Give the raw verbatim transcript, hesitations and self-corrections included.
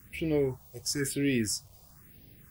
optional accessories.